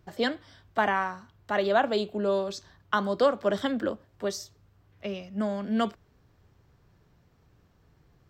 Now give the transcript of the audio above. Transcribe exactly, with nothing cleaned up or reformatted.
para, para llevar vehículos a motor, por ejemplo, pues eh, no, no